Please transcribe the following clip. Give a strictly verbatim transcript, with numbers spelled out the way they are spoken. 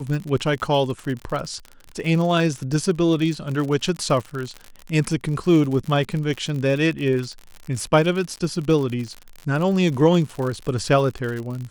movement, which I call the Free Press, to analyze the disabilities under which it suffers, and to conclude with my conviction that it is, in spite of its disabilities, not only a growing force but a salutary one.